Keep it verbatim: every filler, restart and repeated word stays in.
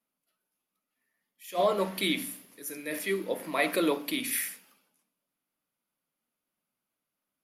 Sean O'Keefe is a nephew of Michael O'Keefe.